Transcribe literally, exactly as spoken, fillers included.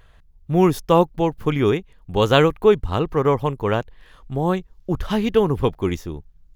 মোৰ ষ্টক পৰ্টফলিঅ'ই বজাৰতকৈ ভাল প্ৰদৰ্শন কৰাত মই উৎসাহিত অনুভৱ কৰিছোঁ।